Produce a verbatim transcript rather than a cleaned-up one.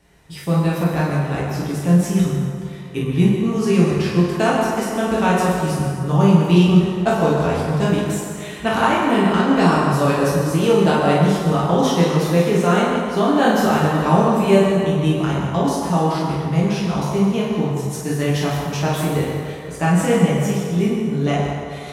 sich von der Vergangenheit zu distanzieren. Im Lindenmuseum in Stuttgart ist man bereits auf diesen neuen Wegen erfolgreich unterwegs. Nach eigenen Angaben soll das Museum dabei nicht nur Ausstellungsfläche sein, sondern zu einem Raum werden, in dem ein Austausch mit Menschen aus den Herkunftsgesellschaften stattfindet. Das Ganze nennt sich Linden Lab.